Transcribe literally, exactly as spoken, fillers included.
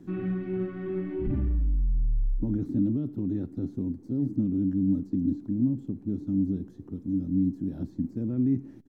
მოგეხსენება ორი ათას ორი წელს ნორვეგიულმა წიგნის კლუბმა მსოფლიოს სამოცდა ექვსი ქვეყნიდან მიიწვია ასი მწერალი,